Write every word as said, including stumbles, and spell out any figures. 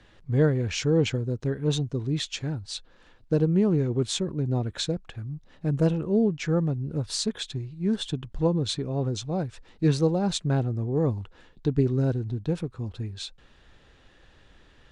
Mary assures her that there isn't the least chance, that Amelia would certainly not accept him, and that an old German of sixty, used to diplomacy all his life, is the last man in the world to be led into difficulties.